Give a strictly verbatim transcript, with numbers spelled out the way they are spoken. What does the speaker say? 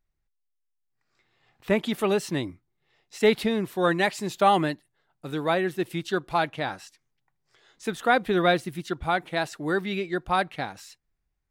Thank you for listening. Stay tuned for our next installment of the Writers of the Future podcast. Subscribe to the Writers of the Future podcast wherever you get your podcasts.